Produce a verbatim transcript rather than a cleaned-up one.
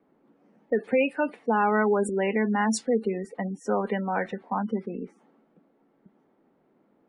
The pre-cooked flour was later mass-produced and sold in larger quantities.